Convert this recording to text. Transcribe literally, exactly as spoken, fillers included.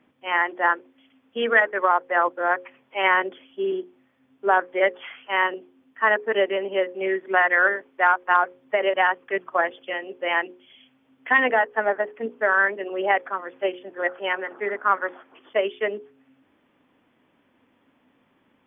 And um, he read the Rob Bell book, and he loved it, and kind of put it in his newsletter about, about that it asked good questions, and kind of got some of us concerned, and we had conversations with him, and through the conversations,